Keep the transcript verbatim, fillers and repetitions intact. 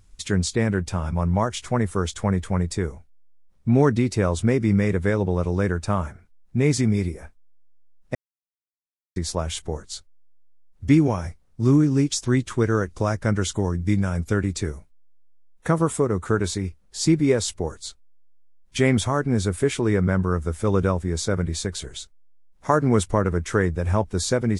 Eastern Standard Time on March twenty-first, twenty twenty-two. More details may be made available at a later time. Nazi Media. slash sports. B Y, Louis Leach three Twitter at Glack underscore B nine thirty-two. Cover photo courtesy, C B S Sports. James Harden is officially a member of the Philadelphia seventy-sixers. Harden was part of a trade that helped the seventy-sixers